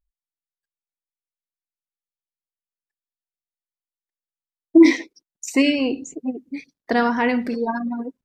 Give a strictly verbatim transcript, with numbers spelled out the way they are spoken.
Sí, sí, trabajar en pijama.